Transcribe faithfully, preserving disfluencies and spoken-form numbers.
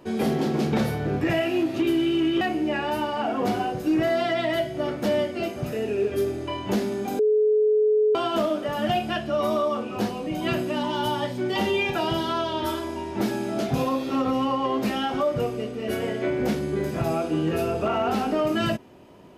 電気や忘れさせてくれる誰かと飲み明かしていれば心がほどけて神山の中